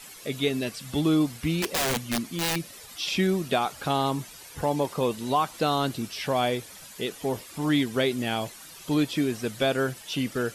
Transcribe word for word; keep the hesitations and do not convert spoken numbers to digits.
Again, that's Blue, B L U E, chew dot com. Promo code LOCKEDON to try it for free right now. Blue Chew is the better, cheaper,